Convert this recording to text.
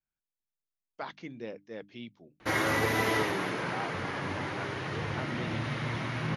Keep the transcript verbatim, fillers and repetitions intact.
backing their their people. I mean,